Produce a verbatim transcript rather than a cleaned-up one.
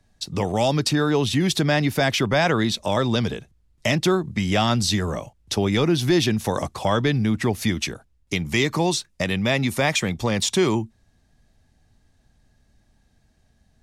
The raw materials used to manufacture batteries are limited. Enter Beyond Zero, Toyota's vision for a carbon-neutral future. In vehicles and in manufacturing plants, too.